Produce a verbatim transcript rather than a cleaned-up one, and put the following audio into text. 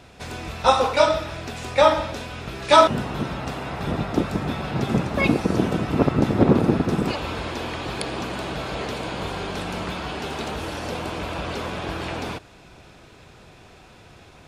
Uppercut, come, come.